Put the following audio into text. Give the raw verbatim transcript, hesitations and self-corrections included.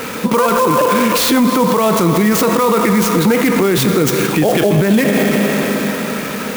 procentų, šimtų procentų. Jis atrodo, kad jis, žinai, kaip šitas, o, obelik.